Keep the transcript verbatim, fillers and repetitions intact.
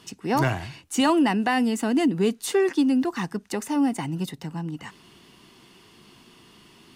고요. 네. 지역 난방에서는 외출 기능도 가급적 사용하지 않는 게 좋다고 합니다.